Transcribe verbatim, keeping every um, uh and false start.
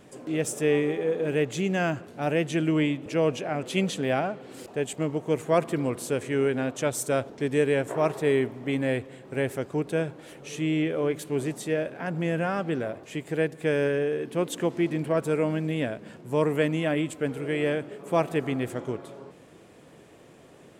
Este regina a regelui George al cincilea, deci mă bucur foarte mult să fiu în această clădire foarte bine refăcută și o expoziție admirabilă. Și cred că toți copiii din toată România vor veni aici pentru că e foarte bine făcut.